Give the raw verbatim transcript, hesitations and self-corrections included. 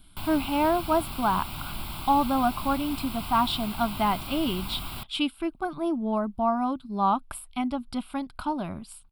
Her hair was black, although according to the fashion of that age, she frequently wore borrowed locks and of different colors.